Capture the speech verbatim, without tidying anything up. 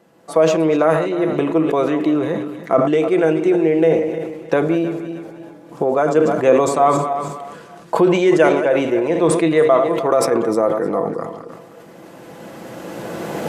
आश्वासन मिला है, ये बिल्कुल पॉजिटिव है। अब लेकिन अंतिम निर्णय तभी होगा जब गहलोत साहब खुद ये जानकारी देंगे, तो उसके लिए आपको थोड़ा सा इंतज़ार करना होगा।